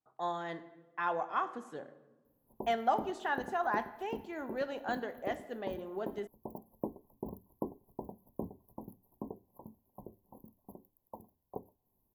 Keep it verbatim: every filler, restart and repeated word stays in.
on our officer. And Loki's trying to tell her, I think you're really underestimating what this